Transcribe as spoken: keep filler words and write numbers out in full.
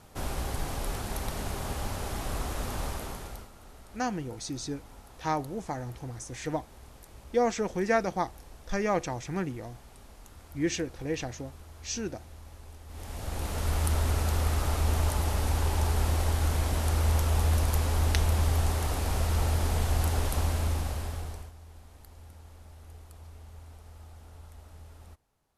那么有信心，他无法让托马斯失望。要是回家的话，他要找什么理由？于是特蕾莎说：“是的。”